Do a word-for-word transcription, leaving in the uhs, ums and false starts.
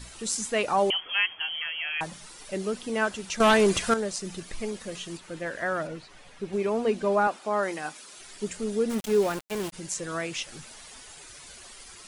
just as they always had, and looking out to try and turn us into pincushions for their arrows if we'd only go out far enough, which we wouldn't do on any consideration.